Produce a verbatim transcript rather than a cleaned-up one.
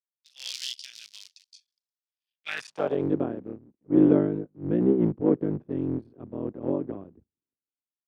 all we can about it. By studying the Bible, we learn many important things about our God.